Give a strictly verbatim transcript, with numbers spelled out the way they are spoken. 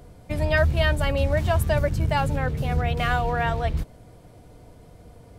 Using R P Ms, I mean, we're just over two thousand R P M right now. We're at like